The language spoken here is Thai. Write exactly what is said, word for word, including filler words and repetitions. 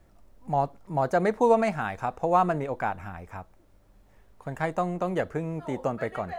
หมอหมอจะไม่พูดว่าไม่หายครับเพราะว่ามันมีโอกาสหายครับคนไข้ต้องต้องอย่าเพิ่งตีตนไปก่อน